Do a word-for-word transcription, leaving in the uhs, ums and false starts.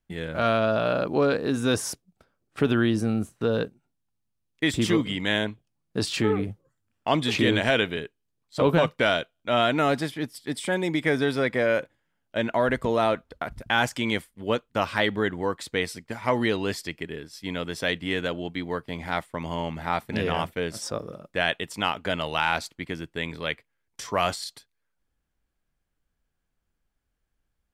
Yeah. Uh, what is this for the reasons that it's people... chuggy, man. It's chuggy. I'm just Chug. getting ahead of it. So okay. fuck that. Uh, no, it's just it's it's trending because there's like a an article out asking if what the hybrid workspace, like how realistic it is. You know, this idea that we'll be working half from home, half in yeah, an office. I saw that. That it's not gonna last because of things like trust.